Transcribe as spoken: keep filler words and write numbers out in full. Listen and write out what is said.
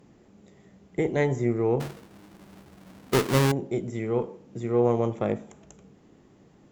eight nine zero eight nine eight zero zero one one five